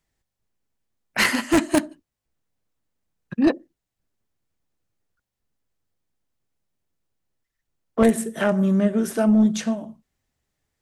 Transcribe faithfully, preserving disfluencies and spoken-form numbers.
Pues a mí me gusta mucho.